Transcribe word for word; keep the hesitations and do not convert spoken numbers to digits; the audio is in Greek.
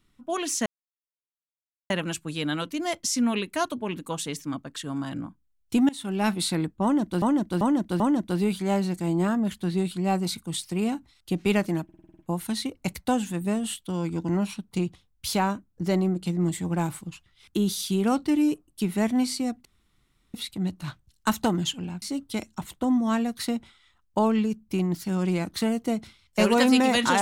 από όλες τις έρευνες που γίνανε, ότι είναι συνολικά το πολιτικό σύστημα απαξιωμένο. Τι μεσολάβησε λοιπόν από το, από το, από το, από το δύο χιλιάδες δεκαεννιά μέχρι το δύο χιλιάδες είκοσι τρία και πήρα την απόφαση, εκτός βεβαίως το γεγονός ότι πια δεν είμαι και δημοσιογράφος. Η χειρότερη κυβέρνηση από και μετά. Αυτό μεσολάβησε και αυτό μου άλλαξε όλη την θεωρία. Ξέρετε, εγώ είμαι...